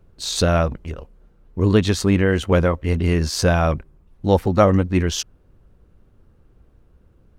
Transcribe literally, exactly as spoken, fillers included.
uh, you know, religious leaders, whether it is uh, local government leaders,